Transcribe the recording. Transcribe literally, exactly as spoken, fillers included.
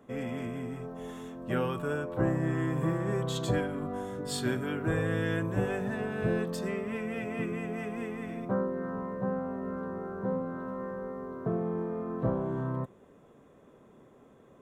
You're the bridge to serenity.